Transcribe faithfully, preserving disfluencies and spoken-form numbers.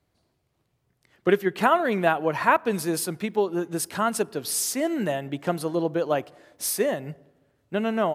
But if you're countering that, what happens is some people, this concept of sin then becomes a little bit like sin. No, no, no,